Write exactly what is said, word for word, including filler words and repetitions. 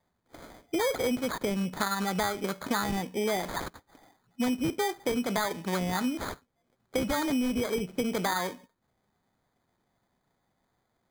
Here's an interesting, Tom, about your client list. When people think about brands, they don't immediately think about